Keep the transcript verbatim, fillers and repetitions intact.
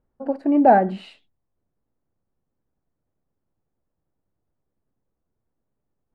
oportunidades.